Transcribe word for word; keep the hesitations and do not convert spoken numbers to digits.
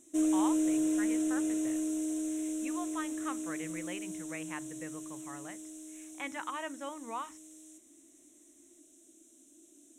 all things for his purposes. You will find comfort in relating to Rahab the biblical harlot and to Autumn's own roster